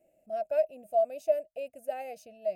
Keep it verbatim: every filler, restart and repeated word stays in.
म्हाका इन्फॉर्मेशन एक जाय आशिल्लें.